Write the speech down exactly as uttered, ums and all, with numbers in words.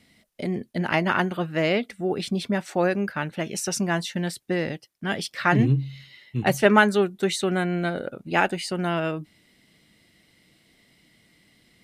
in, in eine andere Welt, wo ich nicht mehr folgen kann. Vielleicht ist das ein ganz schönes Bild. Ne? Ich kann, mhm. Mhm. als wenn man so durch so einen, ja, durch so eine